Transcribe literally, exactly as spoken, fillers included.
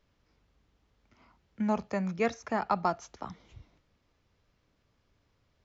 нортенгерское аббатство